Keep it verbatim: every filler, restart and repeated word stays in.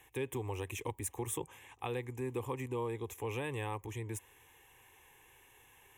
tytuł, może jakiś opis kursu, ale gdy dochodzi do jego tworzenia, a później dys-